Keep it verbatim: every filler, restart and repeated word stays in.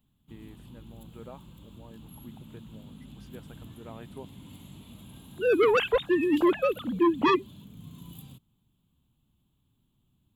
Et finalement de l'art pour moi, et donc oui, complètement, je considère ça comme de l'art. Et toi?